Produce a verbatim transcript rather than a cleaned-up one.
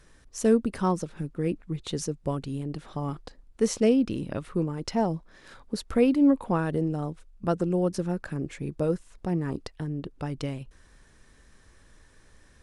So because of her great riches of body and of heart, this lady, of whom I tell, was prayed and required in love by the lords of her country, both by night and by day.